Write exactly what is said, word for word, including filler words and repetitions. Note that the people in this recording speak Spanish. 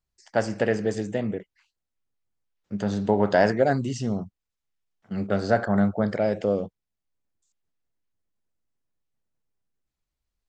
casi tres veces Denver. Entonces Bogotá es grandísimo. Entonces acá uno encuentra de todo.